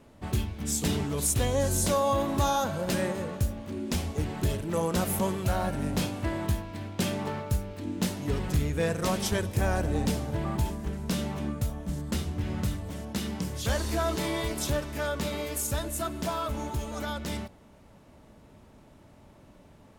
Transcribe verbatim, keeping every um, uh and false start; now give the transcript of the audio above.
Sullo stesso mare e per non affondare io ti verrò a cercare. Cercami, cercami senza paura di